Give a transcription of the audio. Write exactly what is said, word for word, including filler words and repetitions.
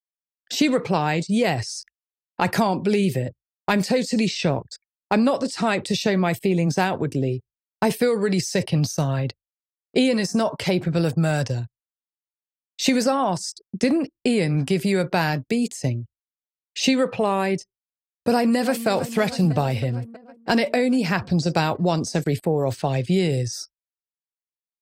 She replied, yes. I can't believe it. I'm totally shocked. I'm not the type to show my feelings outwardly. I feel really sick inside. Ian is not capable of murder. She was asked, didn't Ian give you a bad beating? She replied, but I never felt threatened by him, and it only happens about once every four or five years.